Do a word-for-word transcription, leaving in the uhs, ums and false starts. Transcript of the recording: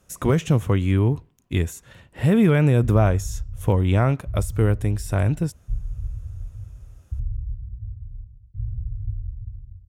This question for you is, have you any advice for young aspirating scientists?